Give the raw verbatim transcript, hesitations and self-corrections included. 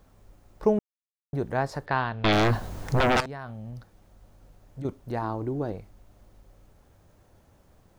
พรุ่งหยุดราชการนะยังหยุดยาวด้วย